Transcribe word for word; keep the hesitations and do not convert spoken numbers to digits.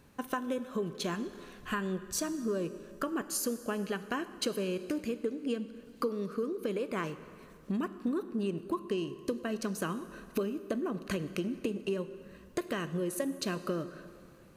vang lên hùng tráng. Hàng trăm người có mặt xung quanh lăng Bác trở về tư thế đứng nghiêm, cùng hướng về lễ đài, mắt ngước nhìn quốc kỳ tung bay trong gió với tấm lòng thành kính tin yêu. Tất cả người dân chào cờ,